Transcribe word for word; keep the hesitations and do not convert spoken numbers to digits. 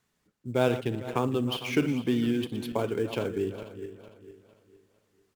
Vatican: Condoms shouldn't be used in spite of H I V.